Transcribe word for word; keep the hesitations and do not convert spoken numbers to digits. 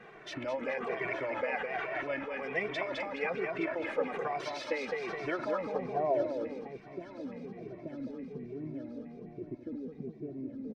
know that they're going to go back. When, when they talk to the other people from across the state, they're going to know